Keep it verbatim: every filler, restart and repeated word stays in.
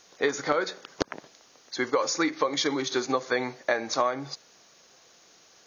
Here's the code. So we've got a sleep function which does nothing end time.